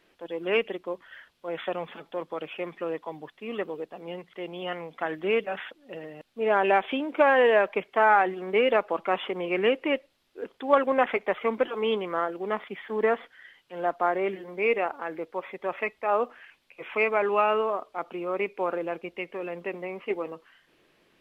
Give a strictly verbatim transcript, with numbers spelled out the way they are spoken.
sector eléctrico, puede ser un factor, por ejemplo, de combustible, porque también tenían calderas. Eh, mira, la finca que está lindera por calle Miguelete tuvo alguna afectación, pero mínima, algunas fisuras en la pared lindera al depósito afectado, que fue evaluado a priori por el arquitecto de la Intendencia y bueno,